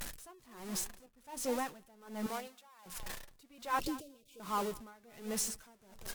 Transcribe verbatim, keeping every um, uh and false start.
Sometimes the professor went with them on their morning drive, to be dropped into the lecture hall with Margaret and Missus Carbrook.